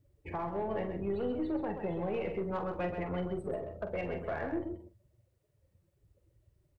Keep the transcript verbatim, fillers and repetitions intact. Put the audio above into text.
travel, and usually he's with my family. If he's not with my family, he's with a family friend.